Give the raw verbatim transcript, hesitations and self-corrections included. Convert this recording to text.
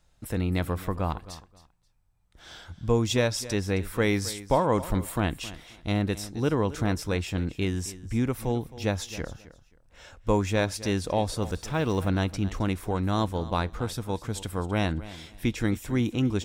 Anthony never forgot. Beau geste is a phrase borrowed from French, and its literal translation is beautiful gesture. Beau geste is also the title of a nineteen twenty-four novel by Percival Christopher Wren, featuring three English